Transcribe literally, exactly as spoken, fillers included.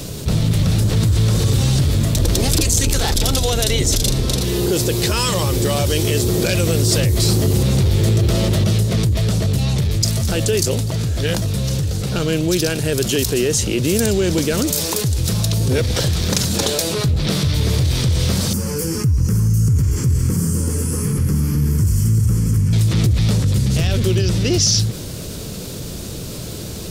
You have to get sick of that. Wonder why that is. Because the car I'm driving is better than sex. Hey, Diesel. Yeah? I mean, we don't have a G P S here. Do you know where we're going? Yep. How good is this?